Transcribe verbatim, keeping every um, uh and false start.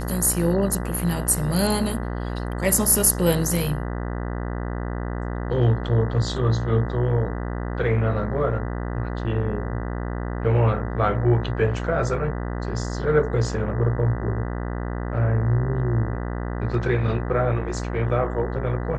Tá ansioso pro final de semana? Quais são os seus planos aí? Tô, tô, tô ansioso, viu? Eu tô treinando agora, porque tem uma lagoa aqui perto de casa, né? Não sei se você já deve conhecer, a Lagoa da Pampulha. Aí eu tô treinando pra no mês que vem eu dar a volta nela correndo.